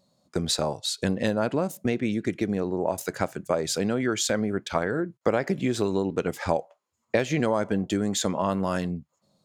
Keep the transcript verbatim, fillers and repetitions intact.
themselves. And and I'd love, maybe you could give me a little off-the-cuff advice. I know you're semi-retired, but I could use a little bit of help. As you know, I've been doing some online